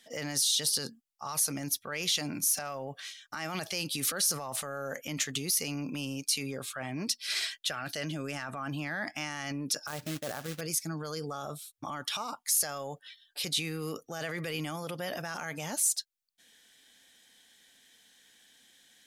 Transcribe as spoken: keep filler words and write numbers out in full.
and it's just an awesome inspiration. So I want to thank you, first of all, for introducing me to your friend, Jonathan, who we have on here. And I think that everybody's going to really love our talk. So could you let everybody know a little bit about our guest?